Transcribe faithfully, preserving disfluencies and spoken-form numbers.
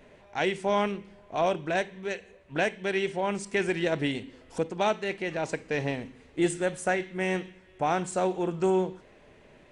IPhone और black blackberry phones के ज़रिए भी खुतबा देखे जा सकते हैं। इस वेबसाइट में पाँच सौ उर्दू